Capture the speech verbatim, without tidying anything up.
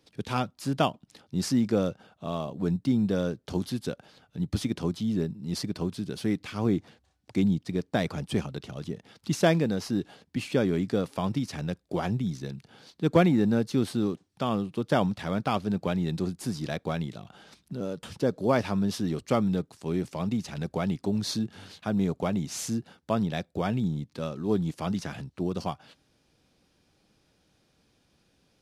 就他知道你是一个呃稳定的投资者，你不是一个投机人，你是个投资者，所以他会给你这个贷款最好的条件。第三个呢是必须要有一个房地产的管理人，这管理人呢就是当然说在我们台湾大部分的管理人都是自己来管理的，呃，在国外他们是有专门的房地产的管理公司，他们有管理师帮你来管理你的，如果你房地产很多的话。